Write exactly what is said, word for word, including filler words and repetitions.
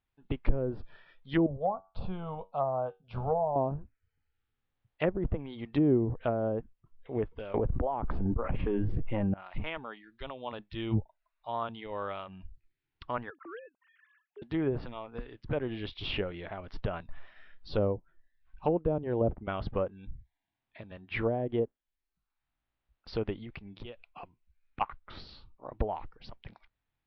because you'll want to uh, draw everything that you do uh, with uh, with blocks and brushes in uh, Hammer. You're going to want to do on your um, on your grid. To do this, and all, it's better to just to show you how it's done. So hold down your left mouse button and then drag it so that you can get a box or a block or something.